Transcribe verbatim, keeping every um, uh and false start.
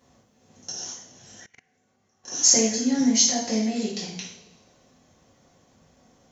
соединенные штаты америки